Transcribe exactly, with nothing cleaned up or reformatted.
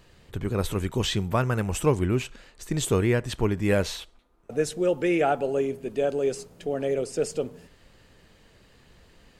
Το πιο καταστροφικό συμβάν με ανεμοστρόβιλους στην ιστορία της πολιτείας. This will be, I believe, the deadliest tornado system